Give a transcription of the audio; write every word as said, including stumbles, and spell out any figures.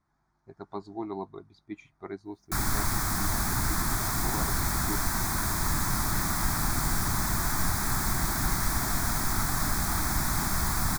Это позволило бы обеспечить производство необходимых стратегических товаров и услуг.